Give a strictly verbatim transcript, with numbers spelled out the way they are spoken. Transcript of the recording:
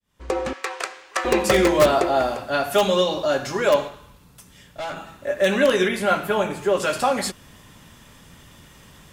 To uh, uh, uh, film a little uh, drill, uh, and really the reason I'm filming this drill is I was talking to